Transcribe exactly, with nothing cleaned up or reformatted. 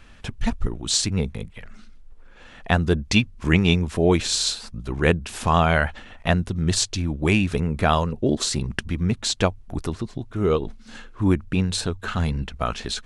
Pepper was singing again, and the deep ringing voice, the red fire, and the misty waving gown all seemed to be mixed up with the little girl who had been so kind about his